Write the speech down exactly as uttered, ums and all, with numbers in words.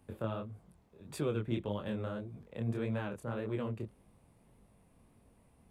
with uh, two other people, and uh, in doing that, it's not a, we don't get